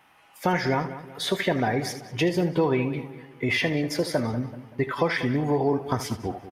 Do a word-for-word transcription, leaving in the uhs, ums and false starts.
Fin juin, Sophia Myles, Jason Dohring et Shannyn Sossamon décrochent les nouveaux rôles principaux.